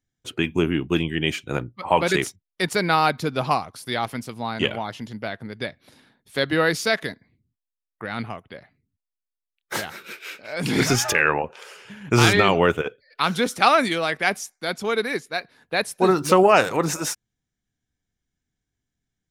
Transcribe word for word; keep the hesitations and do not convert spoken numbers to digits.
Big Blue, Bleeding Green Nation, and then Hog State. It's, it's a nod to the Hawks, the offensive line yeah. of Washington back in the day. February second, Groundhog Day. Yeah. This is terrible. This is I mean, not worth it. I'm just telling you, like that's that's what it is. That that's the, what is, so what? What is this?